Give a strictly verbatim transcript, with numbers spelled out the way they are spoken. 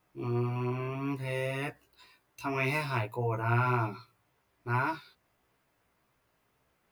อืมเพชรทำไงให้หายโกรธอะนะ